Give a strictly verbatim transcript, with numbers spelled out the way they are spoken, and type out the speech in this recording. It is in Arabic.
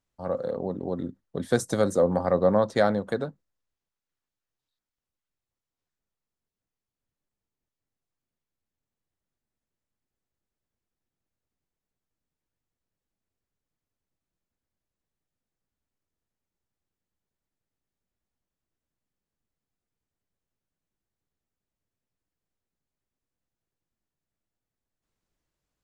مهر- وال وال والفستيفالز او المهرجانات يعني وكده.